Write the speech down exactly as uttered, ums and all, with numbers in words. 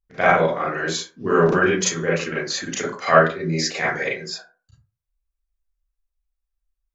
battle honors were awarded to regiments who took part in these campaigns.